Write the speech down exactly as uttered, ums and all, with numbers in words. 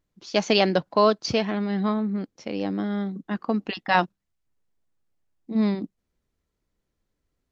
Ya serían dos coches, a lo mejor mm, sería más, más complicado. Mm,